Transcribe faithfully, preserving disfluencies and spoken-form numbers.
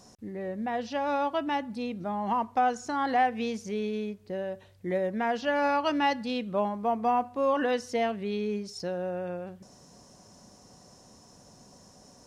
Le major m'a dit bon en passant la visite. Le major m'a dit bon bon bon pour le service.